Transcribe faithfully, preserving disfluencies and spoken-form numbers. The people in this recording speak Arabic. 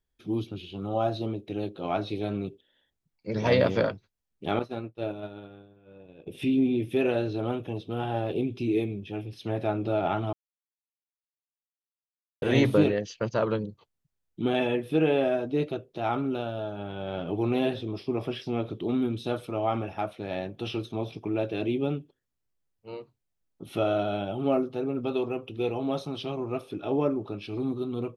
فلوس، مش عشان هو عايز يعمل تراك او عايز يغني. الحقيقة يعني فعلا. يعني مثلا انت في فرقة زمان كان اسمها ام تي ام، مش عارف انت سمعت عن ده عنها. هي تقريبا يعني فرقة، سمعتها قبل. ما الفرقة دي كانت عاملة أغنية مشهورة فشخ اسمها كانت أمي مسافرة وأعمل حفلة، يعني انتشرت في مصر كلها تقريبا. مم. فهم تقريبا اللي بدأوا الراب تجاري، هم أصلا شهروا الراب في الأول وكان شهرهم من ضمن راب